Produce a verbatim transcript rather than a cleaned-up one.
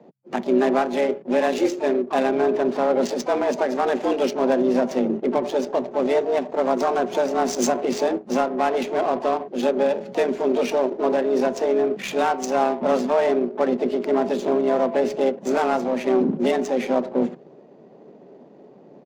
Takim najbardziej wyrazistym elementem całego systemu jest tak zwany fundusz modernizacyjny. I poprzez odpowiednie wprowadzone przez nas zapisy zadbaliśmy o to, żeby w tym funduszu modernizacyjnym w ślad za rozwojem polityki klimatycznej Unii Europejskiej znalazło się więcej środków